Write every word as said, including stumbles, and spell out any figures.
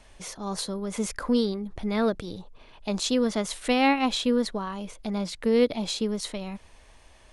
This also was his queen, Penelope, and she was as fair as she was wise, and as good as she was fair.